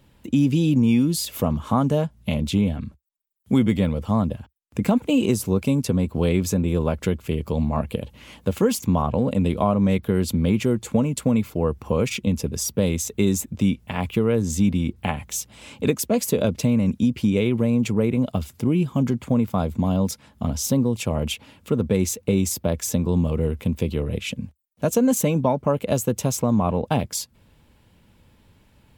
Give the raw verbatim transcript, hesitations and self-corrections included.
E V news from Honda and G M. We begin with Honda. The company is looking to make waves in the electric vehicle market. The first model in the automaker's major twenty twenty-four push into the space is the Acura Z D X. It expects to obtain an E P A range rating of three hundred twenty-five miles on a single charge for the base A-spec single-motor configuration. That's in the same ballpark as the Tesla Model X.